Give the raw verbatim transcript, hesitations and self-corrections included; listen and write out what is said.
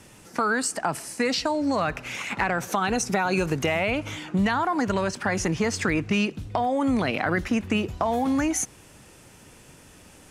First official look at our finest value of the day. Not only the lowest price in history, the only, I repeat, the only